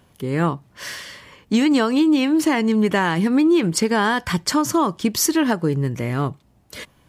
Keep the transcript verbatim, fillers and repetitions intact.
게요. 윤영희님 사연입니다. 현미님, 제가 다쳐서 깁스를 하고 있는데요.